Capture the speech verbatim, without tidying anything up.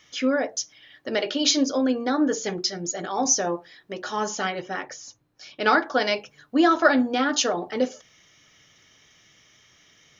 cure it. The medications only numb the symptoms and also may cause side effects. In our clinic, we offer a natural and effective